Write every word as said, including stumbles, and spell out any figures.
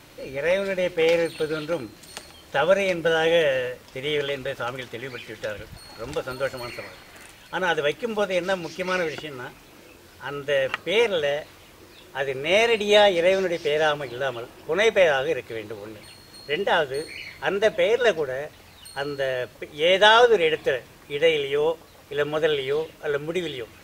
இறைவனுடைய பெயர் இருப்பது ஒன்றும் தவறு என்பதாக தெரியவில்லை என்று சாமிகள் தெளிவுபடுத்தி விட்டார்கள். ரொம்ப சந்தோஷமான சவால். ஆனால் அது வைக்கும்போது என்ன முக்கியமான விஷயம்னா, அந்த பேரில் அது நேரடியாக இறைவனுடைய பெயராமல் இல்லாமல் புனை பெயராக இருக்க வேண்டும் ஒன்று. ரெண்டாவது, அந்த பெயரில் கூட அந்த ஏதாவது ஒரு இடத்துல இடையிலையோ இல்லை முதல்லையோ அல்ல முடிவிலையோ